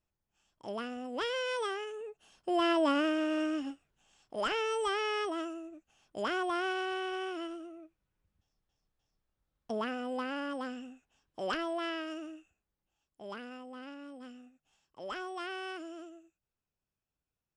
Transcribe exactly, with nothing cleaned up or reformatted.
La la la, la la, la la la, la la, la la la, la la, la la la, la la.